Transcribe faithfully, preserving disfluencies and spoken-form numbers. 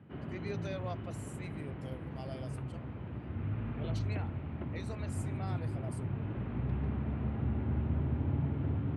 אקטיבי יותר או הפסיבי יותר, מה עליי לעשות שם? ולשנייה, איזו משימה עליך לעשות?